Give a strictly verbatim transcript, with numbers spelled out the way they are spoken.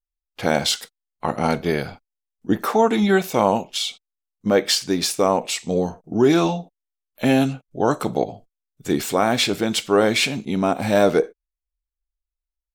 task, or idea. Recording your thoughts makes these thoughts more real and workable. The flash of inspiration, you might have it